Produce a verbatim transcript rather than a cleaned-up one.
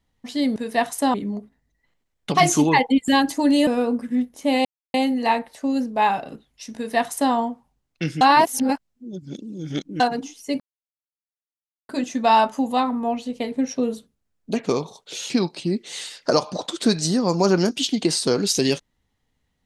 Il peut faire ça. Mais bon. Tant pis Après, si pour tu as eux. des intolérances au gluten, lactose, bah, tu peux faire ça, hein. Ah, c'est pas- euh, tu sais que tu vas pouvoir manger quelque chose. D'accord. Ok, ok. Alors pour tout te dire, moi j'aime bien pique-niquer seul, c'est-à-dire